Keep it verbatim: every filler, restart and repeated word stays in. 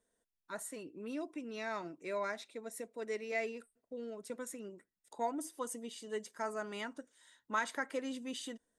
Assim, minha opinião, eu acho que você poderia ir com, tipo assim, como se fosse vestida de casamento, mas com aqueles vestidos.